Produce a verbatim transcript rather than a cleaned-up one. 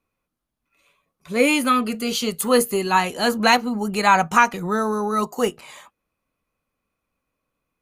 Please don't get this shit twisted. Like, us black people get out of pocket real, real, real quick.